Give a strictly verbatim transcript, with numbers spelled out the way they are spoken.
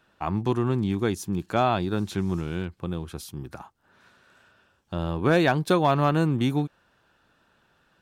안 부르는 이유가 있습니까? 이런 질문을 보내오셨습니다. 어, 왜 양적 완화는 미국